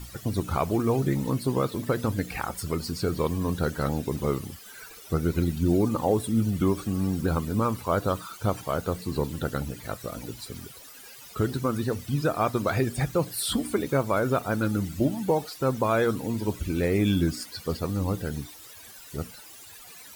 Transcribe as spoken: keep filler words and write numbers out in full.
sagt man so, Carbo-Loading und sowas und vielleicht noch eine Kerze, weil es ist ja Sonnenuntergang und weil, weil wir Religion ausüben dürfen. Wir haben immer am Freitag, Karfreitag zu Sonnenuntergang eine Kerze angezündet. Könnte man sich auf diese Art und Weise, jetzt hat doch zufälligerweise einer eine Boombox dabei und unsere Playlist. Was haben wir heute eigentlich?